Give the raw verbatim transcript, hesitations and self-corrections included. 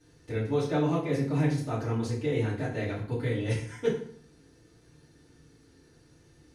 Nyt voisi käydä hakemaan sen kahdeksansataa grammasen keihään käteen ja käydä kokeilemaan.